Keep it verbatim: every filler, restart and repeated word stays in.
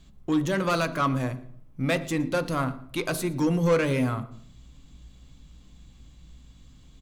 ਉਲਝਣ ਵਾਲਾ ਕੰਮ ਹੈ। ਮੈਂ ਚਿੰਤਤ ਹਾਂ ਕਿ ਅਸੀਂ ਗੁੰਮ ਹੋ ਰਹੇ ਹਾਂ।